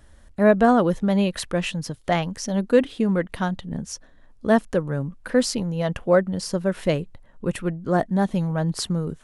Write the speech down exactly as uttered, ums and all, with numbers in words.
Arabella, with many expressions of thanks and a good-humored countenance, left the room, cursing the untowardness of her fate, which would let nothing run smooth.